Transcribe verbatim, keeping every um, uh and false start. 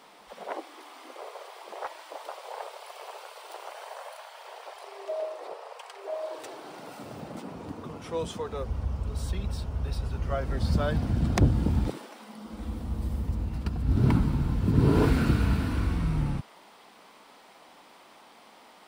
Controls for the, the seats. This is the driver's side.